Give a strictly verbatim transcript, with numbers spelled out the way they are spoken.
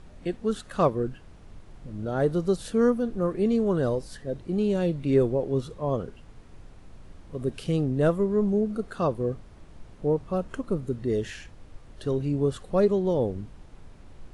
It was covered, and neither the servant nor anyone else had any idea what was on it, for the King never removed the cover or partook of the dish till he was quite alone.